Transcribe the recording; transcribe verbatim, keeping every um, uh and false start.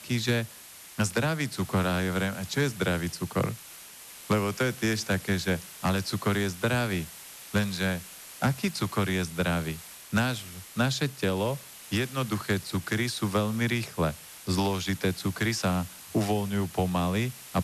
že zdravý cukor, a ja vrem, a čo je zdravý cukor? Lebo to je tiež také, že ale cukor je zdravý. Lenže aký cukor je zdravý? Náš, naše telo, jednoduché cukry sú veľmi rýchle. Zložité cukry sa uvoľňujú pomaly a